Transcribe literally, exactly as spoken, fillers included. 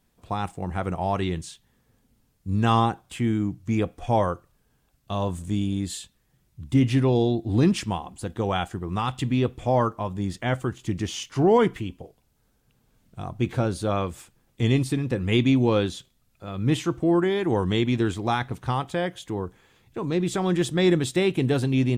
platform, have an audience, not to be a part of these digital lynch mobs that go after people, not to be a part of these efforts to destroy people uh, because of an incident that maybe was uh, misreported, or maybe there's a lack of context, or you know maybe someone just made a mistake and doesn't need the